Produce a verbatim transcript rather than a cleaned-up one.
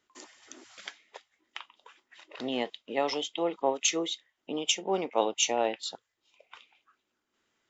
Нет, я уже столько учусь, и ничего не получается.